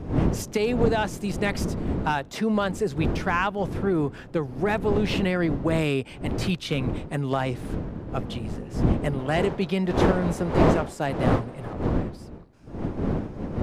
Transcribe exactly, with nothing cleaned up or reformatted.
Stay with us these next uh, two months as we travel through the revolutionary way and teaching and life of Jesus. And let it begin to turn some things upside down in our lives.